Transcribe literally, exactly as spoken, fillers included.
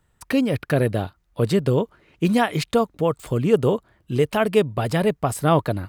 ᱨᱟᱹᱥᱠᱟᱹᱧ ᱟᱴᱠᱟᱨ ᱮᱫᱟ ᱚᱡᱮᱫᱚ ᱤᱧᱟᱹᱜ ᱥᱴᱚᱠ ᱯᱳᱨᱴᱯᱷᱳᱞᱤᱭᱳ ᱫᱚ ᱞᱮᱛᱟᱲᱜᱮ ᱵᱟᱡᱟᱨ ᱨᱮ ᱯᱟᱥᱱᱟᱣ ᱟᱠᱟᱱᱟ ᱾